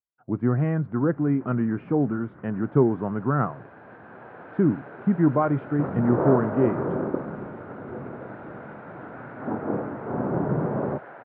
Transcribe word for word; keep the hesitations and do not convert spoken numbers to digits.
with your hands directly under your shoulders and your toes on the ground. Two, keep your body straight and your core engaged.